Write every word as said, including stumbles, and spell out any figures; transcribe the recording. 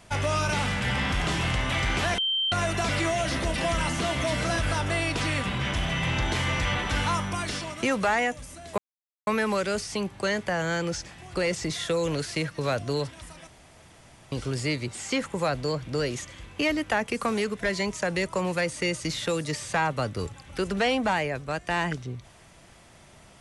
Agora é que saio daqui hoje com o coração completamente apaixonado. E o Baia comemorou cinquenta anos com esse show no Circo Voador, inclusive Circo Voador dois. E ele tá aqui comigo pra gente saber como vai ser esse show de sábado. Tudo bem, Baia? Boa tarde.